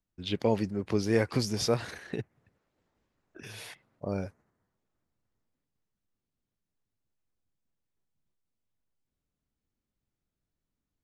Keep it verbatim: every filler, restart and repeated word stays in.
J'ai pas envie de me poser à cause de ça. Ouais.